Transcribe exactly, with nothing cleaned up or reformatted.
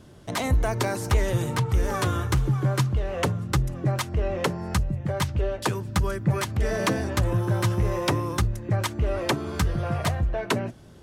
Esta casquet, yeah. Casquet, casquet, casquet. Yo voy porque